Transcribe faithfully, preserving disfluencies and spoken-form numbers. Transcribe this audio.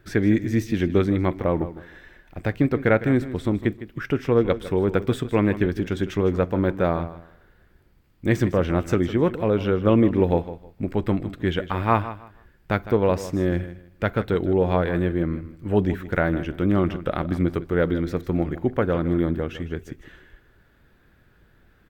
Chce zistiť, že kto z nich má pravdu. A takýmto kreatívnym spôsobom, keď už to človek absolvuje, tak to sú podľa mňa tie veci, čo si človek zapamätá, nechcem povedať, že na celý život, ale že veľmi dlho mu potom utkvie, že aha, takto vlastne, takáto je úloha, ja neviem, vody v krajine, že to nie len, že to, aby sme to pili, aby sme sa v tom mohli kúpať, ale milión ďalších vecí.